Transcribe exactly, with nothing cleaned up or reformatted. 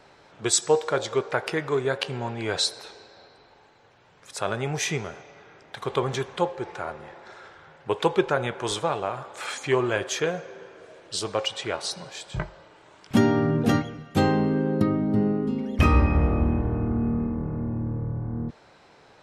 by spotkać Go takiego, jakim On jest. Wcale nie musimy, tylko to będzie to pytanie, bo to pytanie pozwala w fiolecie zobaczyć jasność.